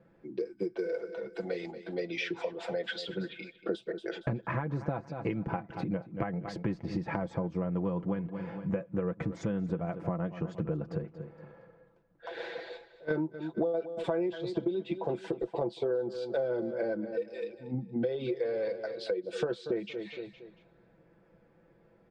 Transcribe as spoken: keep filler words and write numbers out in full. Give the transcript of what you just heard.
the, the, the main the main issue from a financial stability perspective. And how does that impact, you know, banks, businesses, households around the world when th there are concerns about financial stability? Um, well, financial stability concerns um, um, may, uh, say, the first stage,